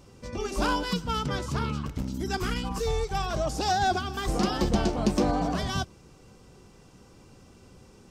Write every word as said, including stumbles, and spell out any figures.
Who is always by my side? He's a mighty God, oh, serve on my side.